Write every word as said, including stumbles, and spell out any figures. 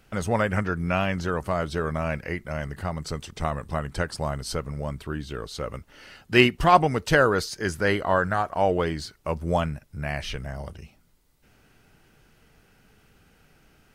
And it's one eight hundred nine oh five oh nine eight nine. The Common Sense Retirement Planning text line is seven one three oh seven. The problem with terrorists is they are not always of one nationality.